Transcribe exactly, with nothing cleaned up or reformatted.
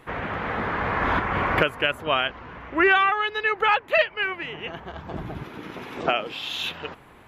Because guess what? We are in the new Brad Pitt movie! Oh shit.